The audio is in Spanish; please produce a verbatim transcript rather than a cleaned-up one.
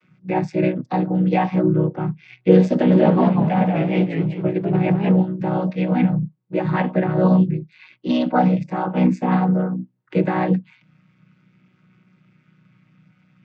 de hacer algún viaje a Europa. Y eso también lo vamos a contar a través de ellos, porque pues me habían preguntado que, bueno, viajar, pero ¿a dónde? Y pues estaba pensando, ¿qué tal?